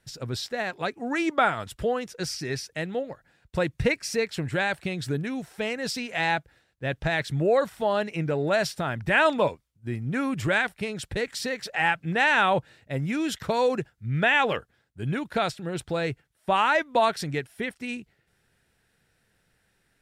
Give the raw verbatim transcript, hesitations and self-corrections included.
of a stat like rebounds, points, assists, and more. Play Pick Six from DraftKings, the new fantasy app that packs more fun into less time. Download the new DraftKings Pick Six app now and use code Maller. The new customers play five bucks and get fifty